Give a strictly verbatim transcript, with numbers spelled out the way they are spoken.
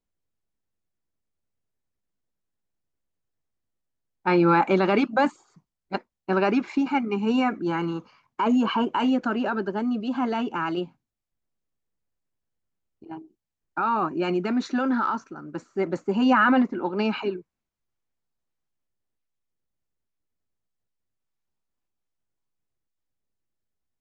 ايوه، الغريب بس الغريب فيها ان هي يعني اي حاجة، اي طريقة بتغني بيها لايقة عليها. يعني اه يعني ده مش لونها اصلا، بس بس هي عملت الاغنية حلو.